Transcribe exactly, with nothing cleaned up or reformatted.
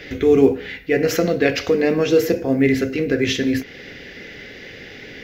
Jednostavno dečko ne može da se pomiri sa tim da više nisam